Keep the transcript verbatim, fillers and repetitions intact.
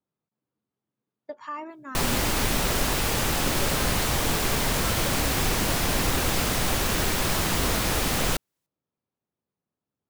The Pyrenees